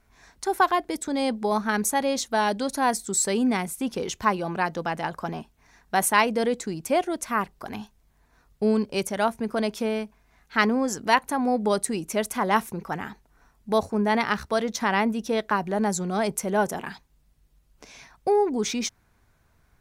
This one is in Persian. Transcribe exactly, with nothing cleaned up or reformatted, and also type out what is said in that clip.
تا فقط بتونه با همسرش و دو تا از دوستای نزدیکش پیام رد و بدل کنه و سعی داره توییتر رو ترک کنه. اون اعتراف میکنه که هنوز وقتمو با توییتر تلف میکنم، با خوندن اخبار چرندی که قبلا از اونا اطلاع دارم. اون گوشیش